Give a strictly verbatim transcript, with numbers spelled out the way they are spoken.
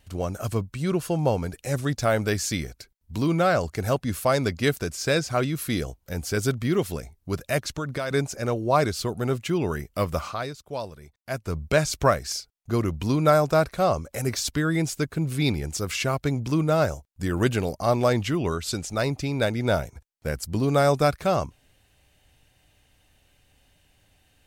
one of a beautiful moment every time they see it. Blue Nile can help you find the gift that says how you feel and says it beautifully, with expert guidance and a wide assortment of jewelry of the highest quality at the best price. Go to Blue Nile dot com and experience the convenience of shopping Blue Nile, the original online jeweler since nineteen ninety-nine. That's Blue Nile dot com.